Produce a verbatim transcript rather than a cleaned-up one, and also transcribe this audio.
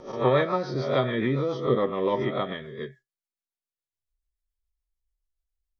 poemas están medidos cronológicamente.